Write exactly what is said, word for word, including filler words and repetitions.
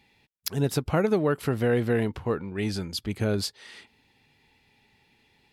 And it's a part of the work for very, very important reasons, because